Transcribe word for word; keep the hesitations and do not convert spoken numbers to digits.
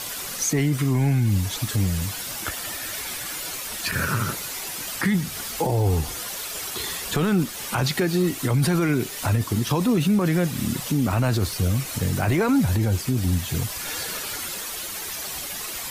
세이브룸 신청해요. 그, 어, 저는 아직까지 염색을 안 했거든요. 저도 흰머리가 좀 많아졌어요. 네, 날이 가면 날이 갈수록 늘죠.